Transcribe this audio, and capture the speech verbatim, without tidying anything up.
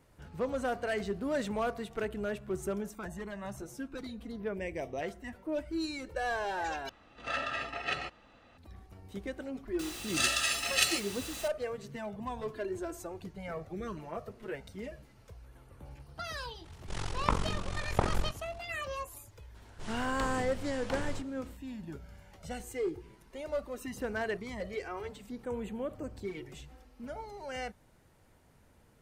Vamos atrás de duas motos para que nós possamos fazer a nossa super incrível Mega Blaster corrida. Fica tranquilo, filho. Mas, filho, você sabe onde tem alguma localização que tem alguma moto por aqui? Pai, deve ter alguma nas concessionárias. Ah, é verdade, meu filho. Já sei, tem uma concessionária bem ali onde ficam os motoqueiros. Não é...